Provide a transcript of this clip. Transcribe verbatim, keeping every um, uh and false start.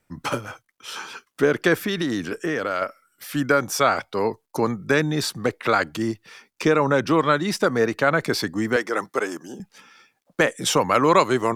Perché Phil era fidanzato con Dennis McCluskey, che era una giornalista americana che seguiva i Gran Premi. Beh, insomma, loro avevano